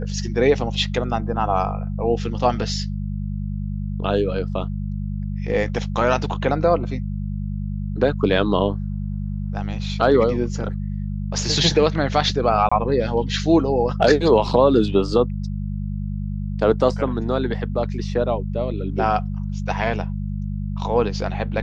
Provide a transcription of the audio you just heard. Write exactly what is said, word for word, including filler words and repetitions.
في اسكندريه، فما فيش الكلام ده عندنا، على هو في المطاعم بس. ايوه ايوه فاهم. إيه، انت في القاهره عندكم الكلام ده ولا فين؟ باكل يا عم اه. لا ماشي، دي ايوه ايوه. جديده تسرق. اصل السوشي دوت ما ينفعش تبقى على العربيه، هو مش فول هو. ايوه خالص بالظبط. طب انت اصلا من النوع اللي بيحب اكل الشارع وبتاع ولا البيت؟ لا استحاله خالص، انا احب